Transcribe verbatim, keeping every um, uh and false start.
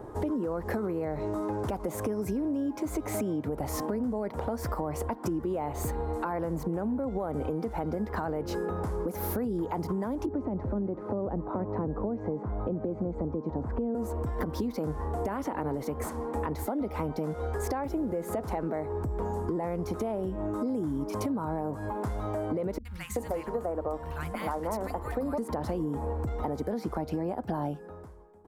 in your career. Get the skills you need to succeed with a Springboard Plus course at D B S, Ireland's number one independent college. With free and ninety percent funded full and part-time courses in business and digital skills, computing, data analytics, and fund accounting starting this September. Learn today, lead tomorrow. Limited places available. Apply now at springboard dot I E. Eligibility criteria apply.